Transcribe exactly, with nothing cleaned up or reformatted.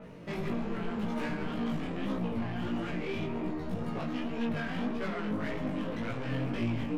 Watching the time turn around, coming in.